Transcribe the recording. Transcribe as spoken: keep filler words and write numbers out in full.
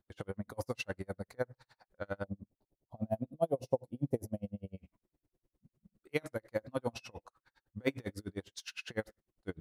és ami gazdasági érdeket, hanem nagyon sok intézményi érdeket, nagyon sok beidegződést sértő